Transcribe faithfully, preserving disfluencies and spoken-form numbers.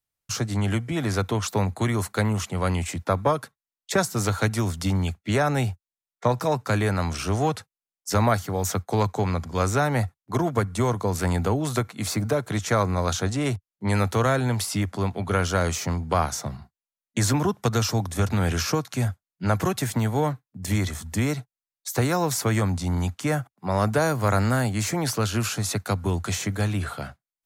Лошади не любили за то, что он курил в конюшне вонючий табак, часто заходил в денник пьяный, толкал коленом в живот, замахивался кулаком над глазами, грубо дергал за недоуздок и всегда кричал на лошадей ненатуральным сиплым угрожающим басом. Изумруд подошел к дверной решетке. Напротив него, дверь в дверь, стояла в своем деннике молодая вороная, еще не сложившаяся кобылка Щеголиха.